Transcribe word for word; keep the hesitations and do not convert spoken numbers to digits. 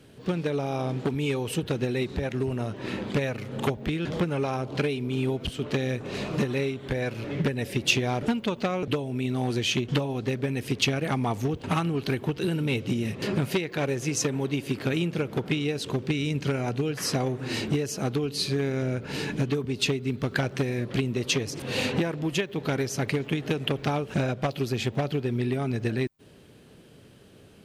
Până de la o mie o sută de lei per lună per copil până la trei mii opt sute de lei per beneficiar. În total două mii nouăzeci și doi de beneficiari am avut anul trecut în medie. În fiecare zi se modifică, intră copii, ies copii, intră adulți sau ies adulți, de obicei din păcate prin deces. Iar bugetul care s-a cheltuit în total patruzeci și patru de milioane de lei.